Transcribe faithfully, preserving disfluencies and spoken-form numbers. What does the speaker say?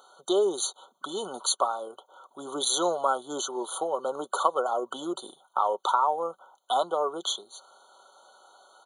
Days being expired, we resume our usual form and recover our beauty, our power, and our riches.